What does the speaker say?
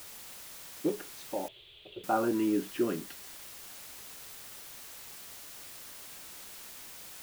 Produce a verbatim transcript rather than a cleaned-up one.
Book spot at Balliniers Joint.